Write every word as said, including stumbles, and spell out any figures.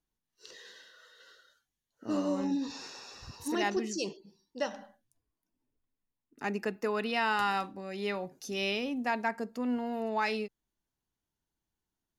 Uh, mai aduci... puțin, da. Adică teoria e ok, dar dacă tu nu ai